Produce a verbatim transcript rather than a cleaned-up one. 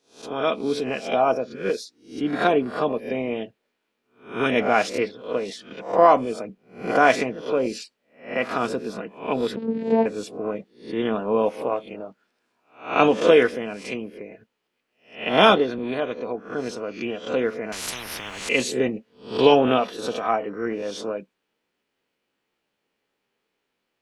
I don't know what's in that styles after this. You kind of become a fan when that guy stays in place. But the problem is, like, the guy stays in place, that concept is, like, almost at this point. So you're like, well, fuck, you know. I'm a player fan, not a team fan. And nowadays, I mean, we have, like, the whole premise of, like, being a player fan, not a team fan. Like, it's been blown up to such a high degree that it's, like,